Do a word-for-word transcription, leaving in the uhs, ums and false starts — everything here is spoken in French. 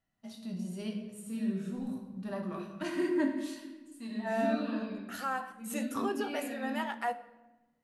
Tu te disais, c'est le jour de la gloire. C'est le jour, Euh, euh, ah, c'est c'est le trop dur côté... parce que ma euh, mère a